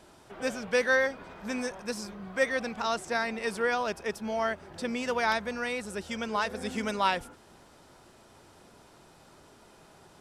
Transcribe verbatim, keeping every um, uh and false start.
This is bigger than the, this is bigger than Palestine, Israel. It's it's more, to me, the way I've been raised as a human life is a human life.